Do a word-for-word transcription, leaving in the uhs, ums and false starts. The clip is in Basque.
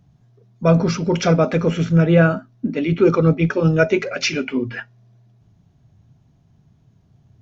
Banku sukurtsal bateko zuzendaria delitu ekonomikoengatik atxilotu dute.